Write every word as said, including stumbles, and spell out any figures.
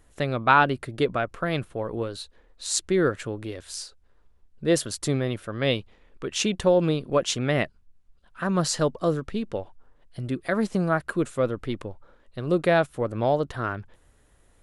thing a body could get by praying for it was spiritual gifts. This was too many for me, but she told me what she meant. I must help other people and do everything I could for other people and look out for them all the time.